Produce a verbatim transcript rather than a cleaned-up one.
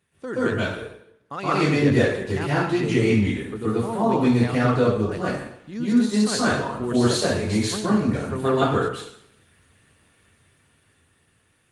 Third, Third method. I am indebted to Captain Jane Meaden for the following account of the plan used in Cylon for setting a spring gun for lepers.